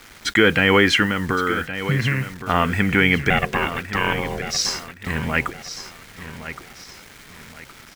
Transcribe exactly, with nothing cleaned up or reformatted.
It's good. And I always remember, and I always mm-hmm. remember um, him doing a bit on him doing a bit and like.